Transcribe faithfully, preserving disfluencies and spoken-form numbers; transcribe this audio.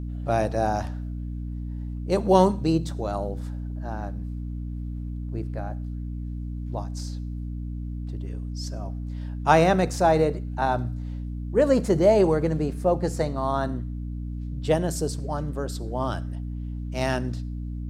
But uh, it won't be twelve. Um, we've got lots to do. So I am excited. Um, really today we're going to be focusing on Genesis one verse one. And